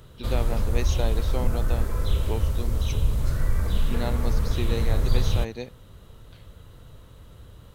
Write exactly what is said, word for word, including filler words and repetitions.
davrandı vesaire. Sonra da dostluğumuz çok inanılmaz bir seviyeye geldi vesaire.